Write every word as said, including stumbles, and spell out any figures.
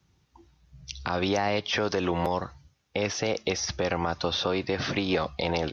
Había hecho del humor ese espermatozoide frío en él.